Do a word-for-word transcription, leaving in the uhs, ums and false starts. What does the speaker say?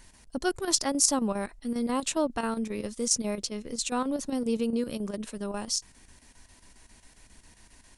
A book must end somewhere, and the natural boundary of this narrative is drawn with my leaving New England for the West.